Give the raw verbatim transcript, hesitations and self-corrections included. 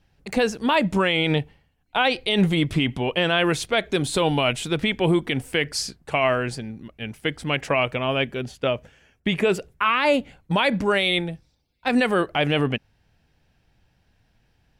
because my brain, I envy people and I respect them so much. The people who can fix cars and, and fix my truck and all that good stuff. Because I, my brain, I've never, I've never been